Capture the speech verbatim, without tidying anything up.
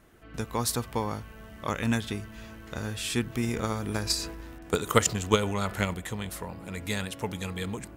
The cost of power or energy uh, should be uh, less. But the question is, where will our power be coming from? And again, it's probably going to be a much